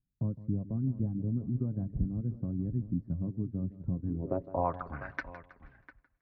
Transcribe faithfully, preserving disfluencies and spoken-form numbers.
آسیابان گندم او را در کنار سایر کیسه‌ها گذاشت تا به نوبت آرد کند.